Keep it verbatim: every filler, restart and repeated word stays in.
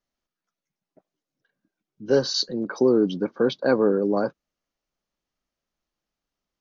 This includes the first ever live